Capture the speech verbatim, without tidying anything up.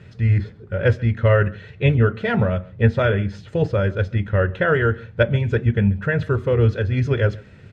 S D card in your camera inside a full-size S D card carrier. That means that you can transfer photos as easily as